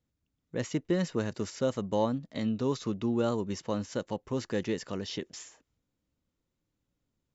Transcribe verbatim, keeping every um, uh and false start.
recipients will have to serve a bond and those who do well will be sponsored for postgraduate scholarships